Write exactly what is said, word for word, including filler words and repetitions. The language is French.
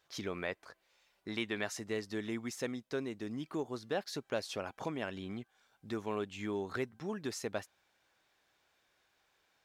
kilomètres. Les deux Mercedes de Lewis Hamilton et de Nico Rosberg se placent sur la première ligne, devant le duo Red Bull de Sébastien